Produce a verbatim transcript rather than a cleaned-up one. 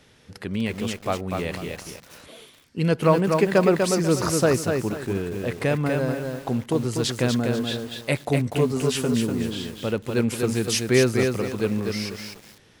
de caminho, aqueles que pagam o I R S. E naturalmente que a Câmara precisa de receita, porque a Câmara, como todas as câmaras, é como todas as famílias, para podermos fazer despesa, para podermos